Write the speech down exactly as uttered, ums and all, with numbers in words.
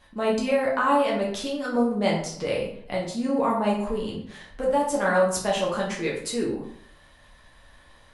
My dear, I am a king among men today, and you are my queen, but that's in our own special country of two.